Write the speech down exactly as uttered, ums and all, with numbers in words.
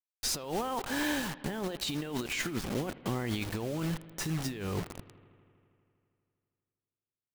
So, well, I'll let you know the truth. What are you going to do?